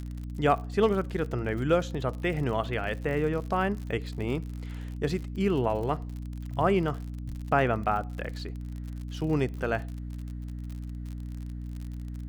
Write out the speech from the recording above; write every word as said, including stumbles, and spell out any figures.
Ja silloin kun sä oot kirjoittanut ne ylös, niin sä oot tehnyt asiaa eteen jo jotain, eiks niin? Ja sit illalla, aina päivän päätteeksi, suunnittele